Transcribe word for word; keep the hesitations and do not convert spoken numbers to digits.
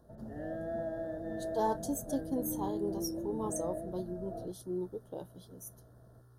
Statistiken zeigen, dass Komasaufen bei Jugendlichen rückläufig ist.